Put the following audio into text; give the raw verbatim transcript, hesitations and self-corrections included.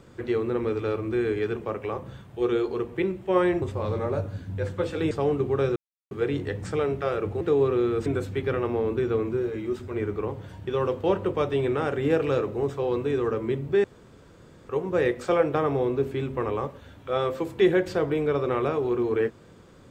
வந்து நம்ம இதுல இருந்து எதிர்பார்க்கலாம் ஒரு ஒரு பின் பாயிண்ட். ஸோ அதனால எஸ்பெஷலி சவுண்டு கூட வெரி எக்ஸலண்டா இருக்கும். ஒரு இந்த ஸ்பீக்கரை நம்ம வந்து இதை வந்து யூஸ் பண்ணியிருக்கிறோம். இதோட போர்ட் பார்த்தீங்கன்னா ரியர்ல இருக்கும். ஸோ வந்து இதோட மிட் பேஸ் ரொம்ப எக்ஸலண்டா நம்ம வந்து ஃபீல் பண்ணலாம். ஃபிஃப்டி ஹெட்ஸ் அப்படிங்கிறதுனால ஒரு ஒரு